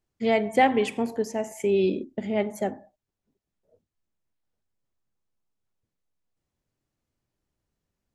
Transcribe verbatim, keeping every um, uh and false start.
réalisable et je pense que ça, c'est réalisable.